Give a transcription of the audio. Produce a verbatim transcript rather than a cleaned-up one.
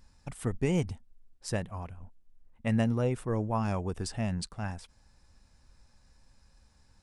"God forbid," said Otto, and then lay for a while with his hands clasped.